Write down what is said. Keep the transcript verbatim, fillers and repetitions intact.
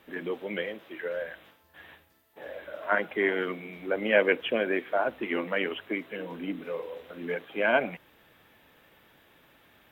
dei documenti, cioè eh, anche la mia versione dei fatti che ormai ho scritto in un libro da diversi anni.